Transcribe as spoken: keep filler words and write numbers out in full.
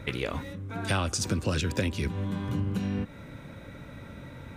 Radio. Alex, it's been a pleasure. Thank you.